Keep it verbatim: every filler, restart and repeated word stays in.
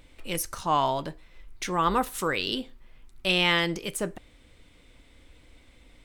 is called Drama Free, and it's a